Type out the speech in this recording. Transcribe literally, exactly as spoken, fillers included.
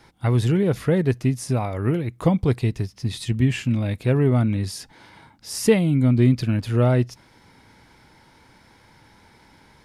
I was really afraid that it's a really complicated distribution, like everyone is saying on the internet, right?